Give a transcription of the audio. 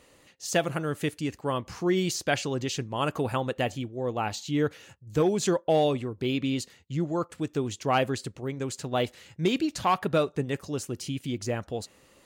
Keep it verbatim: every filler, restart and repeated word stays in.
seven hundred fiftieth Grand Prix special edition Monaco helmet that he wore last year. Those are all your babies. You worked with those drivers to bring those to life. Maybe talk about the Nicholas Latifi examples.